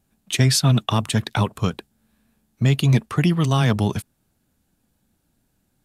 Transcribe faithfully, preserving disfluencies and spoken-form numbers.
JSON object output, making it pretty reliable if